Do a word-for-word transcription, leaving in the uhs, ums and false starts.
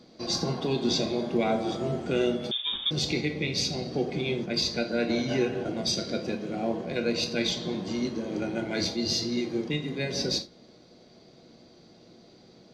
Estão todos amontoados num canto. Temos que repensar um pouquinho a escadaria da nossa catedral. Ela está escondida, ela não é mais visível. Tem diversas